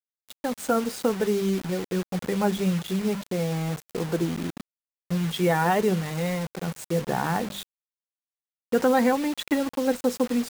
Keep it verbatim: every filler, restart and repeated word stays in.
pensando sobre... Eu, eu comprei uma agendinha que é sobre um diário, né, para ansiedade. Eu estava realmente querendo conversar sobre isso